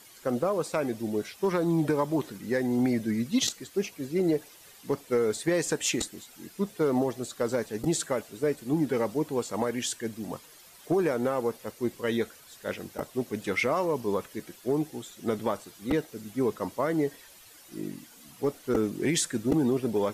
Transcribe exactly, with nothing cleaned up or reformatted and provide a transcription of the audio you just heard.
скандала сами думают, что же они не доработали. Я не имею в виду юридической, с точки зрения вот, связи с общественностью. И тут можно сказать, одни скажут, вы знаете, ну не доработала сама Рижская дума. Коли она вот такой проект, скажем так, ну поддержала, был открытый конкурс на двадцать лет, победила компания. И вот Рижской думе нужно было